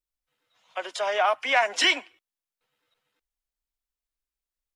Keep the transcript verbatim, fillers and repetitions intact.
Ada cahaya api, anjing!